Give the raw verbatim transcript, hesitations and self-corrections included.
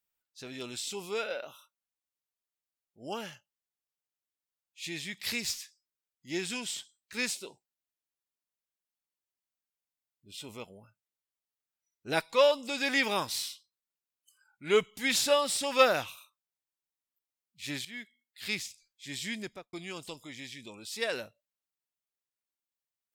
Ça veut dire le Sauveur. Ouais. Jésus-Christ. Jésus Christo. Le Sauveur oint. La corne de délivrance. Le puissant Sauveur. Jésus-Christ. Jésus n'est pas connu en tant que Jésus dans le ciel.